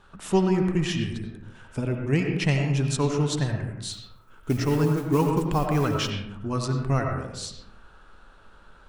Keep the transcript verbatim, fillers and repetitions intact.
but fully appreciated that a great change in social standards, controlling the growth of population, was in progress.